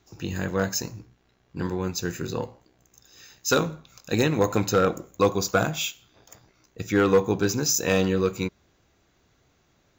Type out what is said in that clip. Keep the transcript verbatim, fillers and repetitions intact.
beehive waxing. Number one search result. So, again, welcome to Local Spash. If you're a local business and you're looking